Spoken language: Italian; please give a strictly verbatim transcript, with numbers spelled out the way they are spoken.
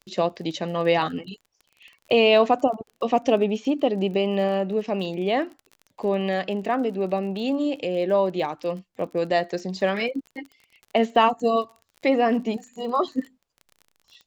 diciotto diciannove anni e ho fatto ho fatto la babysitter di ben due famiglie con entrambi due bambini e l'ho odiato, proprio detto sinceramente. È stato pesantissimo.